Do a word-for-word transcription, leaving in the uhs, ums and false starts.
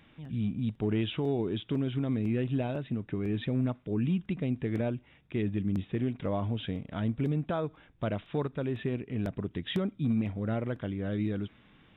Y, y por eso esto no es una medida aislada, sino que obedece a una política integral que desde el Ministerio del Trabajo se ha implementado para fortalecer en la protección y mejorar la calidad de vida de los